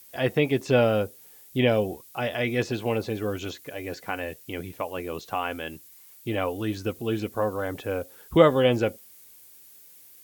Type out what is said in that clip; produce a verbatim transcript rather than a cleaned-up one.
I think it's a, you know, I, I guess it's one of those things where it's just, I guess, kind of, you know, he felt like it was time, and, you know, leaves the leaves the program to whoever it ends up